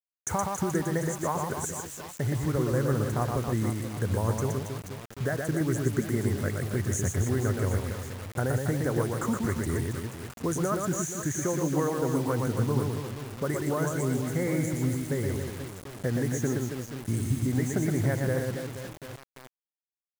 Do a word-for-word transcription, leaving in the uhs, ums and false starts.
talk to the next office. And he put a lever on the top of the, the module. That to me was the beginning, like, wait a second, we're not going. And I think that what Kubrick did was not to, to show the world that we went to the moon, but it was in case we failed. And Nixon, he, he, Nixon even had that